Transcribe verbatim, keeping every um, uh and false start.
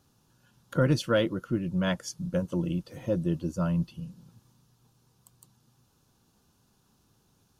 Curtiss-Wright recruited Max Bentley to head their design team.